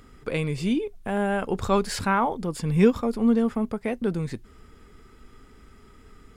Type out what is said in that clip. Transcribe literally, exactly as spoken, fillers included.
Energie uh, op grote schaal, dat is een heel groot onderdeel van het pakket. Dat doen ze